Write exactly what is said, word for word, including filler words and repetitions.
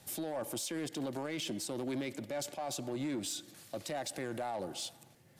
floor for serious deliberation so that we make the best possible use of taxpayer dollars.